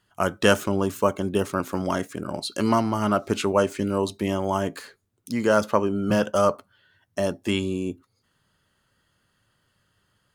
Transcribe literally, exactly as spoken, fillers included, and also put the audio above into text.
are definitely fucking different from white funerals. In my mind, I picture white funerals being like, you guys probably met up at the